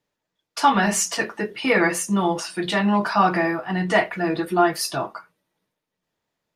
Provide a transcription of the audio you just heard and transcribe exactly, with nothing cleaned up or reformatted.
Thomas took the "Peeress" north for general cargo and a deckload of livestock.